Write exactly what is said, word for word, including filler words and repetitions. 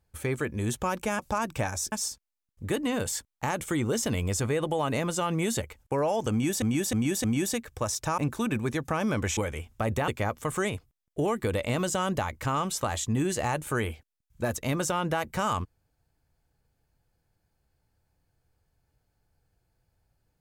Favorite news podcast? Podcasts? Good news. Ad-free listening is available on Amazon Music for all the music, music, music, music plus top included with your Prime membership worthy by downloading the app for free. Or go to amazon.com slash news ad free. That's amazon dot com.